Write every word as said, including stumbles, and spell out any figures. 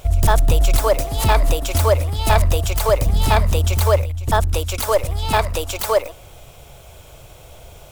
Update your Twitter. Update your Twitter. Update your Twitter. Update your Twitter. Update your Twitter. Update your Twitter.